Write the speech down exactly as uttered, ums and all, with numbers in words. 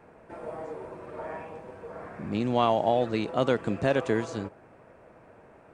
Meanwhile, all the other competitors and